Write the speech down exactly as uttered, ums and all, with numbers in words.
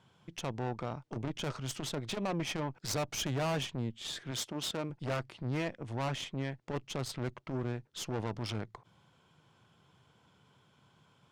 oblicza Boga, oblicza Chrystusa. Gdzie mamy się zaprzyjaźnić z Chrystusem, jak nie właśnie podczas lektury Słowa Bożego?